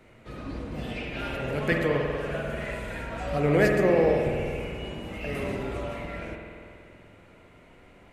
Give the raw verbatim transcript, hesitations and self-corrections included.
Respecto a lo nuestro,